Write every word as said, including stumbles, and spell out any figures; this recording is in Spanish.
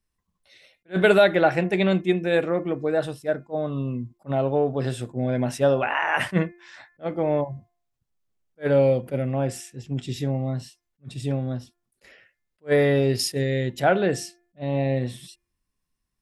Pero es verdad que la gente que no entiende de rock lo puede asociar con, con algo, pues eso, como demasiado, ¡ah! ¿no? Como, pero, pero no, es, es muchísimo más, muchísimo más. Pues, eh, Charles, eh,